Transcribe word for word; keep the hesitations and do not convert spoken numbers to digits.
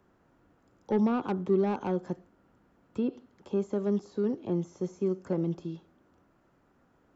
Omar Abdullah Al-Khatib, Kesavan Soon and Cecil Clementi.